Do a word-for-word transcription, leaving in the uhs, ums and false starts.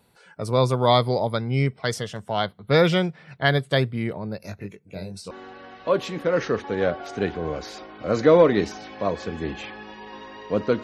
as well as arrival of a new PlayStation five version and its debut on the Epic Games Store. Очень хорошо, что я встретил вас. Разговор есть, Павел Сергеевич. Вот только